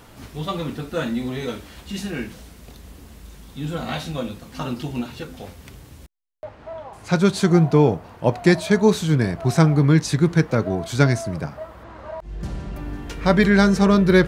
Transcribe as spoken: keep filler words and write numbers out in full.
보상금이 적당한 이유로 해가 시세를 인수를 안 하신 건 다른 두 분은 하셨고. 사조 측은 또 업계 최고 수준의 보상금을 지급했다고 주장했습니다. 합의를 한 선원들의